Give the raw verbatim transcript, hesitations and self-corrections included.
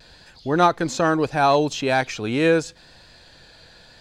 We're not concerned with how old she actually is.